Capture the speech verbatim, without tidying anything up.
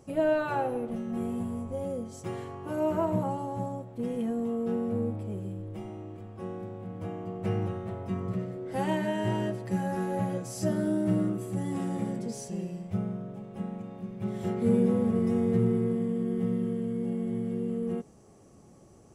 You're to me, this all be okay. I've got something to say. Ooh.